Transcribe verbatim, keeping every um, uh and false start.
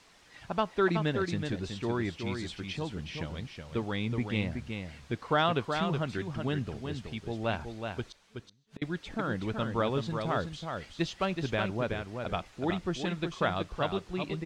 About thirty About minutes into the story of Jesus for Children showing, the rain began. The crowd of two hundred dwindled as people left, but they returned with umbrellas and tarps. Despite the bad weather, about forty percent of the crowd publicly indicated